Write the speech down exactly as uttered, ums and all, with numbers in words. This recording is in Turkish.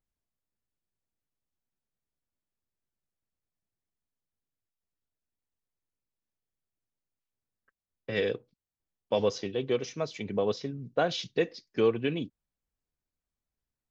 E, Babasıyla görüşmez çünkü babasından şiddet gördüğünü